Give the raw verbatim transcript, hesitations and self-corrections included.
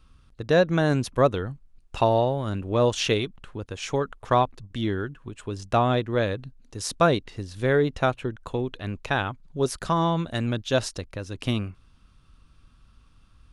The dead man's brother, tall and well-shaped, with a short-cropped beard which was dyed red, despite his very tattered coat and cap, was calm and majestic as a king.